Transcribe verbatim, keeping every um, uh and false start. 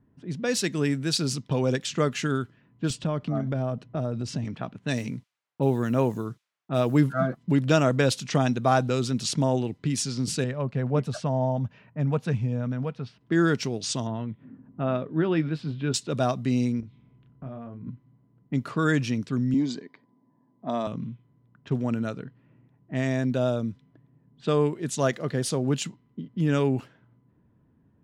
He's basically, this is a poetic structure, just talking right. about uh, the same type of thing over and over. Uh, we've right. we've done our best to try and divide those into small little pieces and say, okay, what's a psalm and what's a hymn and what's a spiritual song? Uh, really, this is just about being um, encouraging through music um, to one another. And um, so it's like, okay, so which, you know,